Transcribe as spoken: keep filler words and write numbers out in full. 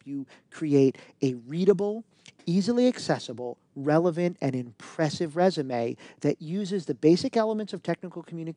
you create a readable, easily accessible, relevant, and impressive resume that uses the basic elements of technical communication